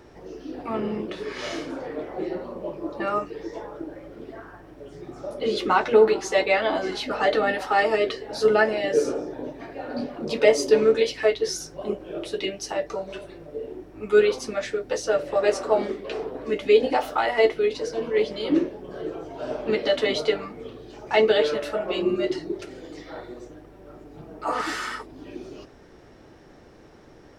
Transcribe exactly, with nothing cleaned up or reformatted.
Und ja, ich mag Logik sehr gerne. Also ich behalte meine Freiheit, solange es die beste Möglichkeit ist. Und zu dem Zeitpunkt würde ich zum Beispiel besser vorwärts kommen. Mit weniger Freiheit würde ich das natürlich nehmen. Mit natürlich dem einberechnet von wegen mit oh,